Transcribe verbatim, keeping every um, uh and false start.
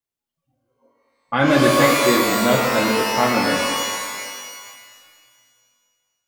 I'm a detective, not an economist.